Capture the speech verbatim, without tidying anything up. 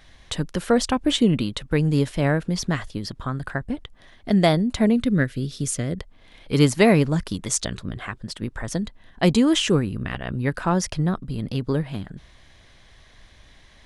took the first opportunity to bring the affair of Miss Matthews upon the carpet, and then, turning to Murphy, he said, "It is very lucky this gentleman happens to be present. I do assure you, madam, your cause cannot be in abler hands."